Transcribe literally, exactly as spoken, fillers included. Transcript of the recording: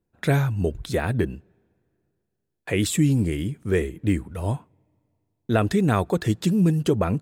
ra một giả định. Hãy suy nghĩ về điều đó. Làm thế nào có thể chứng minh cho bản